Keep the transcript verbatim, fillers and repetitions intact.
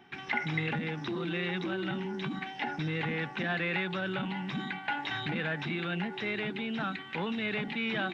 मेरे भोले बलम, मेरे प्यारे रे बलम, मेरा जीवन तेरे बिना ओ मेरे पिया